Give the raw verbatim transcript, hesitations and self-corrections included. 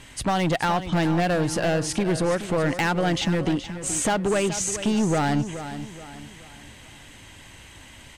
Responding to Alpine Meadows uh, ski resort for an avalanche near the Subway ski run.